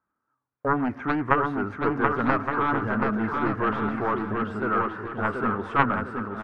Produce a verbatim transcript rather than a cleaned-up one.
Only three verses, but there's enough content in these three verses for us to consider as single sermons.